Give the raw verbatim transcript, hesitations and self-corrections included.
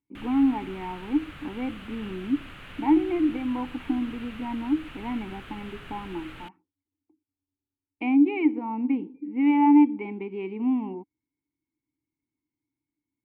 eggwanga lyabwe oba eddiini balina eddembe okufumbirigana era ne batandika amaka. Enjuyi zombi zibeera n'eddembe lye limu